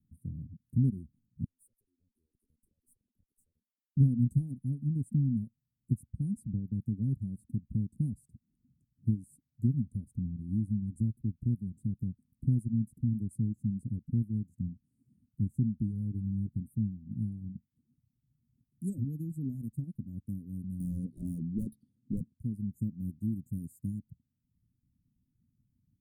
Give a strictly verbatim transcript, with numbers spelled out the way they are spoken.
uh, committee. Right, and Todd, I understand that it's possible that the White House could protest his giving testimony using executive privilege, that the president's conversations are privileged and they shouldn't be aired in an open forum. Um, yeah, well, there's a lot of talk about that right now. Uh, what what President Trump might do to try to stop